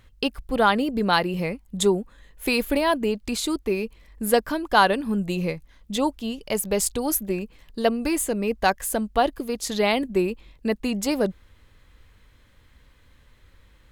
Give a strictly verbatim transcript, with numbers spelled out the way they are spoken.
ਇੱਕ ਪੁਰਾਣੀ ਬਿਮਾਰੀ ਹੈ ਜੋ ਫੇਫੜਿਆਂ ਦੇ ਟਿਸ਼ੂ 'ਤੇ ਜ਼ਖ਼ਮ ਕਾਰਨ ਹੁੰਦੀ ਹੈ, ਜੋ ਕੀ ਐਸਬੈਸਟੋਸ ਦੇ ਲੰਬੇ ਸਮੇਂ ਤੱਕ ਸੰਪਰਕ ਵਿੱਚ ਰਹਿਣ ਦੇ ਨਤੀਜੇ ਵਜੋਂ।